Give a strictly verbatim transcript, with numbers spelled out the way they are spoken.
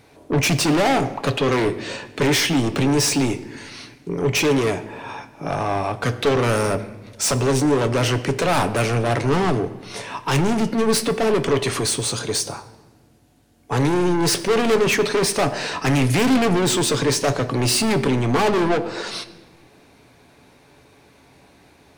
Учителя, которые пришли и принесли учение, которое соблазнило даже Петра, даже Варнаву, они ведь не выступали против Иисуса Христа. Они не спорили насчет Христа. Они верили в Иисуса Христа как в Мессию, принимали Его.